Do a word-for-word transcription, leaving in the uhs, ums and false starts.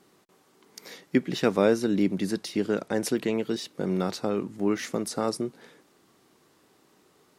Üblicherweise leben diese Tiere einzelgängerisch beim Natal-Wollschwanzhasen.